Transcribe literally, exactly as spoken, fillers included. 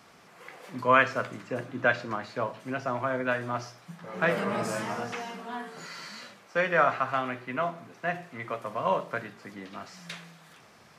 ご挨拶いたしましょう。皆さんおはようございます。はい、おはようございます。それでは母の日のですね、御言葉を取り次ぎます。